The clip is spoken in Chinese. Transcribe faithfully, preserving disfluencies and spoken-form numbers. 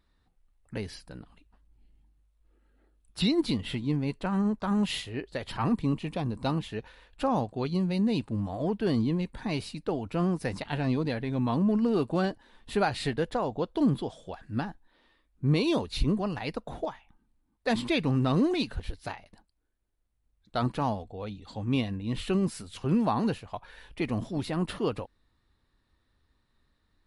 类似的能力。仅仅是因为当当时在长平之战的当时，赵国因为内部矛盾，因为派系斗争，再加上有点这个盲目乐观，是吧？使得赵国动作缓慢，没有秦国来得快。但是这种能力可是在的。当赵国以后面临生死存亡的时候，这种互相掣肘，